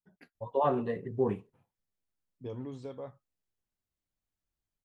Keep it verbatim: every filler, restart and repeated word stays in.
موضوع ال- البوري. بيعملوه ازاي بقى؟